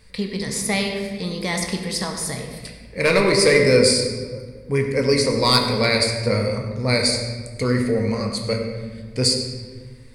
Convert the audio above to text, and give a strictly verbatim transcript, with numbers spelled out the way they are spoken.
keeping us safe, and you guys keep yourselves safe. And I know we say this, we've at least a lot the last uh, last three, four months, but this